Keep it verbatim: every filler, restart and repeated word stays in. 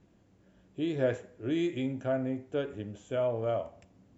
he has reincarnated himself well